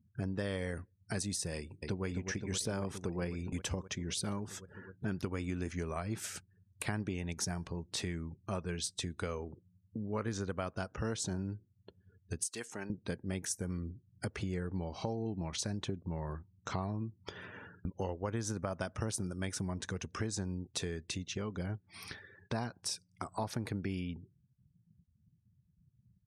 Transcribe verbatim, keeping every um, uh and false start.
And there, as you say, the way you treat yourself, the way you talk to yourself, and the way you live your life can be an example to others to go, what is it about that person that's different that makes them appear more whole, more centered, more calm? Or what is it about that person that makes them want to go to prison to teach yoga? That often can be